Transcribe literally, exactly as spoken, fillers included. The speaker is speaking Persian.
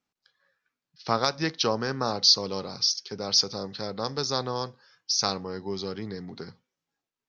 فقط یک جامعه مردسالار است که در ستم کردن به زنان سرمایهگذاری نموده.